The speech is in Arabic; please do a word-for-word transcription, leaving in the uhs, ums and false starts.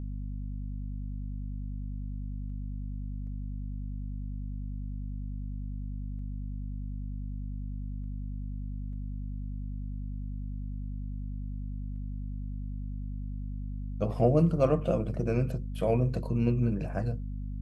طب هو انت جربت قبل كده ان انت تشعر انت تكون مدمن لحاجة؟